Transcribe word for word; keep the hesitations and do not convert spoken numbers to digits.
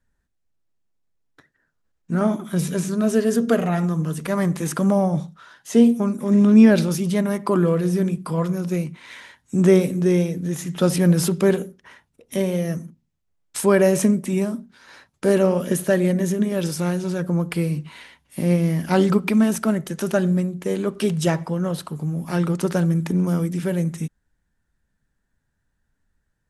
No, es, es una serie súper random, básicamente. Es como, sí, un, un universo así lleno de colores, de unicornios, de, de, de, de situaciones súper eh, fuera de sentido, pero estaría en ese universo, ¿sabes? O sea, como que eh, algo que me desconecte totalmente de lo que ya conozco, como algo totalmente nuevo y diferente.